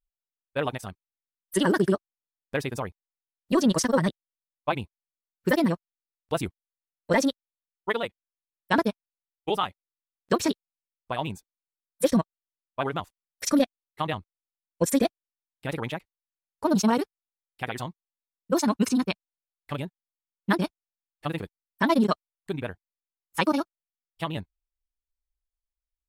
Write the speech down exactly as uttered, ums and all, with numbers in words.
Better luck next time. 次はうまくいくよ。Better safe than sorry. 用心に越したことはない。Bite me. ふざけんなよ。Bless you. お大事に。Break a leg. 頑張って。Bullseye. ドンピシャリ。By all means. ぜひとも。By word of mouth. 口コミで。Calm down. 落ち着いて。Can I take a rain check? 今度にしてもらえる？ Cat got your song? どうしたの？無口になって。Come again? なんで？ Come to think of it. 考えてみると。Couldn't be better. 最高だよ。Count me in.